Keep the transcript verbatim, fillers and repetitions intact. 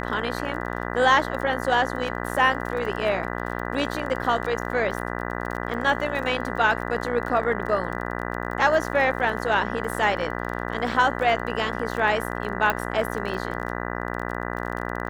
punish him, the lash of Francois' whip sank through the air, reaching the culprit first, and nothing remained to Buck but to recover the bone. That was fair, Francois, he decided, and the half-breed began his rise in Buck's estimation.